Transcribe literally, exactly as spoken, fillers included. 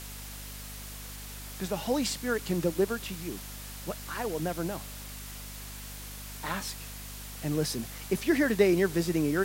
Because the Holy Spirit can deliver to you what I will never know. Ask and listen. If you're here today and you're visiting and you're